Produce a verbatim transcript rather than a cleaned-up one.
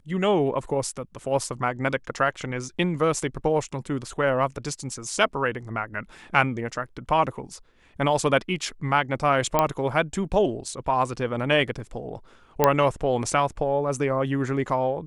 You know, of course, that the force of magnetic attraction is inversely proportional to the square of the distances separating the magnet and the attracted particles, and also that each magnetized particle had two poles, a positive and a negative pole, or a north pole and a south pole, as they are usually called.